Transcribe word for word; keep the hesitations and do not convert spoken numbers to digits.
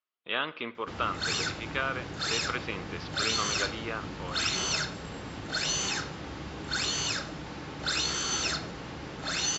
È anche importante verificare se è presente splenomegalia o edema.